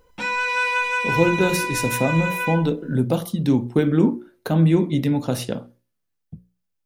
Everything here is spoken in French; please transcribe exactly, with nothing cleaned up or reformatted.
Roldós et sa femme fondent le Partido Pueblo, Cambio y Democracia.